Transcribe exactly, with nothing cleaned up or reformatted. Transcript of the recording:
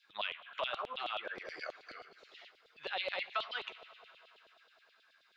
Like, but um, I, I felt like